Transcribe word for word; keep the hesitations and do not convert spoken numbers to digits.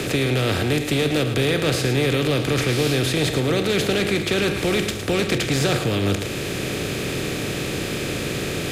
niti jedna beba se nije rodila prošle godine u Sinjskom rodilištu, neki će reći politički zahvalna.